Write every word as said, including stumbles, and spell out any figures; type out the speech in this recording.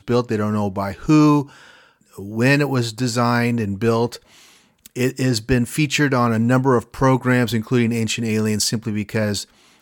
built. They don't know by who, when it was designed and built. It has been featured on a number of programs, including Ancient Aliens, simply because